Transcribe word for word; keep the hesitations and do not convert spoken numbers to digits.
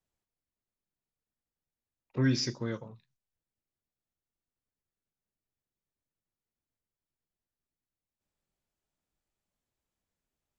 Oui, c'est cohérent.